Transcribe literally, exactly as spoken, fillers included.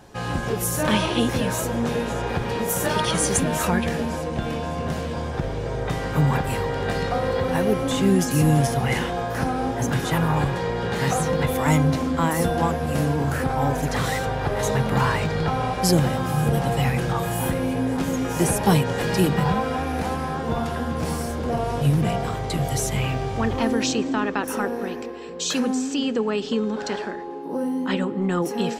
I hate you. He kisses me harder. I want you. I would choose you, Zoya, as my general, as my friend. I want you all the time, as my bride. Zoya will live a very long life. Despite the demon, you may not do the same. Whenever she thought about heartbreak, she would see the way he looked at her. I don't know if